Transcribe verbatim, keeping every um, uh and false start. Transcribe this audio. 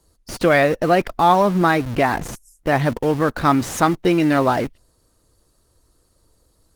story. I like all of my guests that have overcome something in their life